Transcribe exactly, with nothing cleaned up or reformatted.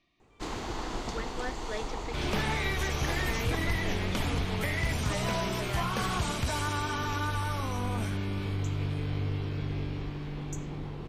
Wentworth later became